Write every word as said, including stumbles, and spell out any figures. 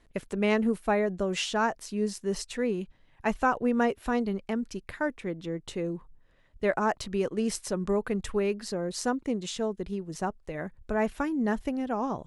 If the man who fired those shots used this tree, I thought we might find an empty cartridge or two. There ought to be at least some broken twigs or something to show that he was up there, but I find nothing at all.